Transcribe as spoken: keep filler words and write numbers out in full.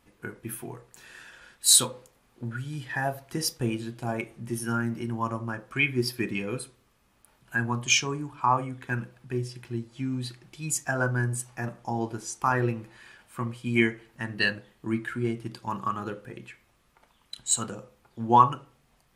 before. So we have this page that I designed in one of my previous videos. I want to show you how you can basically use these elements and all the styling from here and then recreate it on another page. So the one